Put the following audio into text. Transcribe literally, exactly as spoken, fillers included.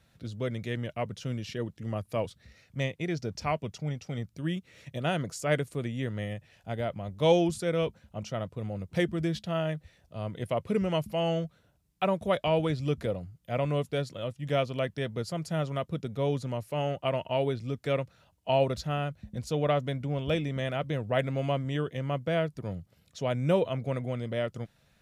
this button and gave me an opportunity to share with you my thoughts. Man, it is the top of twenty twenty-three, and I'm excited for the year, man. I got my goals set up. I'm trying to put them on the paper this time. Um, if I put them in my phone, I don't quite always look at them. I don't know if that's if you guys are like that, but sometimes when I put the goals in my phone, I don't always look at them all the time. And so what I've been doing lately, man, I've been writing them on my mirror in my bathroom. So I know I'm going to go in the bathroom.